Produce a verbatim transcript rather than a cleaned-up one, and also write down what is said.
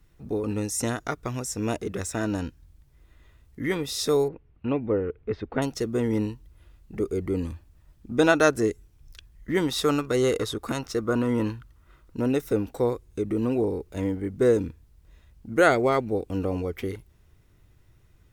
bɔ ndɔnsia apa ho sema aduasa anan. Wiem hyew no bor esukwankyɛ banyin do eduonu. Benada de wiem hyew no bɛyɛ esukwankyɛ banyin no ne fam kɔ eduonu wɔ anwummere bam. Bra a wɔabɔ ndɔnwɔtwe.